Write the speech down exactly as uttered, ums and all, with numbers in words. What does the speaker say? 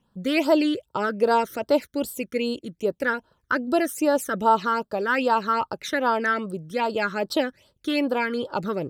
Delhi, Agra, Fatehpur secrete इत्यत्र अक्बरस्य सभाः कलायाः, अक्षराणां, विद्यायाः च केन्द्राणि अभवन्।